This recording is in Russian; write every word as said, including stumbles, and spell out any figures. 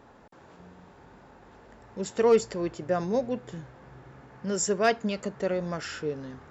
устройства у тебя могут называть некоторые машины